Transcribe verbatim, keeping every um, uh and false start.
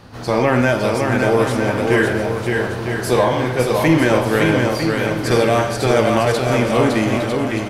So I learned that lesson. I learned that lesson material. So I'm going to cut the female thread so that I still have a nice clean O D.